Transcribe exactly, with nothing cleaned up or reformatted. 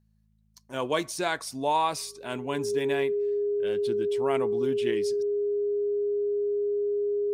Uh, White Sox lost on Wednesday night uh, to the Toronto Blue Jays